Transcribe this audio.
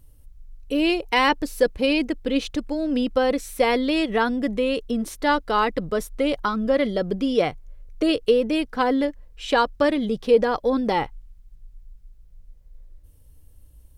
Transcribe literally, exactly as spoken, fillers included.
एह् ऐप सफेद पृश्ठभूमि पर सैले रंग दे इंस्टाकार्ट बस्ते आंह्गर लभदी ऐ ते एह्‌दे ख'ल्ल 'शापर' लिखे दा होंदा ऐ।